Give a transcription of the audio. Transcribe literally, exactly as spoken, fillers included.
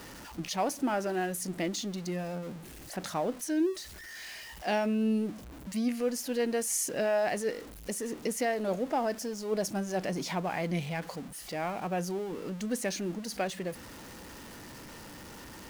und schaust mal, sondern es sind Menschen, die dir vertraut sind. Ähm, wie würdest du denn das, äh, also es ist, ist ja in Europa heute so, dass man sagt, also ich habe eine Herkunft, ja, aber so, du bist ja schon ein gutes Beispiel dafür.